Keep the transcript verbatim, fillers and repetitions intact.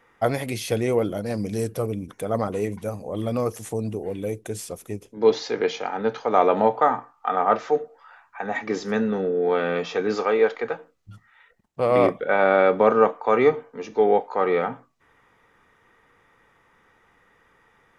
هنحجز الشاليه ولا هنعمل ايه؟ طب الكلام على ايه في ده؟ ولا نقعد في فندق ولا ايه القصة في كده؟ بص يا باشا، هندخل على موقع انا عارفه، هنحجز منه آه، شاليه صغير كده. اه. بيبقى بره القرية مش جوه القرية.